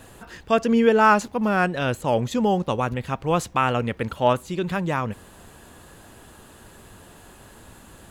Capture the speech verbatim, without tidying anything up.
พอจะมีเวลาสักประมาณเอ่อสองชั่วโมงต่อวันไหมครับเพราะว่าสปาเราเนี่ยเป็นคอร์สที่ค่อนข้างยาวหน่อย